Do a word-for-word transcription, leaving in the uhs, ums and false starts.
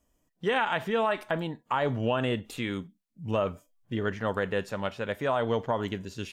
Yeah, I feel like, I mean, I wanted to love the original Red Dead so much that I feel I will probably give this a